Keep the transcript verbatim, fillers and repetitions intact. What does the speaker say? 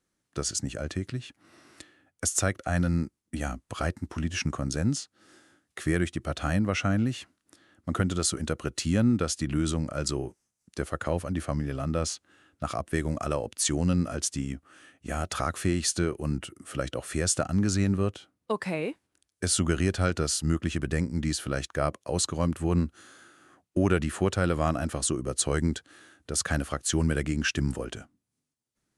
Das ist nicht alltäglich. Es zeigt einen, ja, breiten politischen Konsens, quer durch die Parteien wahrscheinlich. Man könnte das so interpretieren, dass die Lösung, also der Verkauf an die Familie Landers, nach Abwägung aller Optionen als die, ja, tragfähigste und vielleicht auch fairste angesehen wird. Okay. Es suggeriert halt, dass mögliche Bedenken, die es vielleicht gab, ausgeräumt wurden oder die Vorteile waren einfach so überzeugend, dass keine Fraktion mehr dagegen stimmen wollte.